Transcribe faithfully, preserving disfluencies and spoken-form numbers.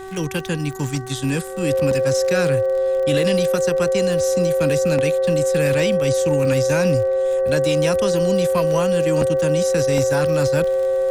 Loha tratran'ny covid dix-neuf eto Madagasikara, ilaina ny fahatsapatena sy ny fandraisana andraikitra ny tsirairay mba hisorohana izany. Na dia ny ato aza moa ny famoahana ireo antotanisa izay zarina zatra.